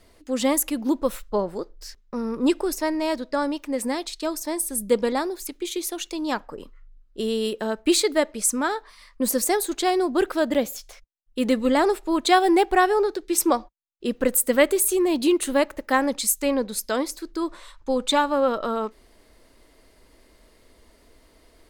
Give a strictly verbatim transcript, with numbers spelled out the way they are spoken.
по женски глупав повод. Никой освен нея до този миг не знае, че тя освен с Дебелянов се пише и с още някой. И а, пише две писма, но съвсем случайно обърква адресите. И Дебелянов получава неправилното писмо. И представете си на един човек така на честта и на достоинството получава... А...